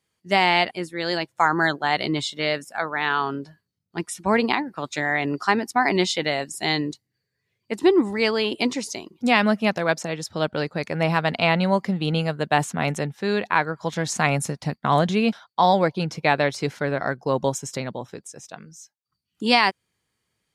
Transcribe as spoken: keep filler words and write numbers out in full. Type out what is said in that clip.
that is really like farmer-led initiatives around like supporting agriculture and climate smart initiatives. And it's been really interesting. Yeah, I'm looking at their website. I just pulled up really quick. And they have an annual convening of the best minds in food, agriculture, science, and technology, all working together to further our global sustainable food systems. Yeah.